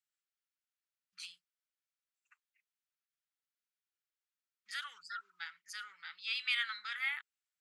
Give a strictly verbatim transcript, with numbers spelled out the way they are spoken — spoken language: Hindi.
जी। ज़रूर, ज़रूर मैम, ज़रूर मैम, यही मेरा नंबर है।